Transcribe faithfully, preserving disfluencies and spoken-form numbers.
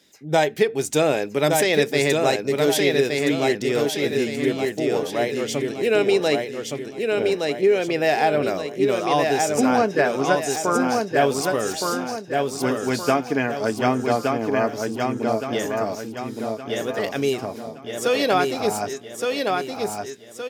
Like Pip was done, but I'm like, saying Pip if they had done, like negotiated a three-year deal, a three-year deal, right, or something, you know what I mean, like, or something, you know what I mean, like, you know what I mean. That I don't know, you know, all this. Who won that? Was that Spurs? That was Spurs. That was Spurs. With Duncan and a young Duncan, a young Duncan, yeah, yeah, but I mean, so you know, I think it's, so you know, I think it's, so.